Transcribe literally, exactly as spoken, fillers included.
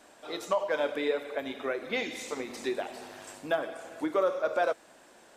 it's not going to be of any great use for me to do that. No, we've got a, a better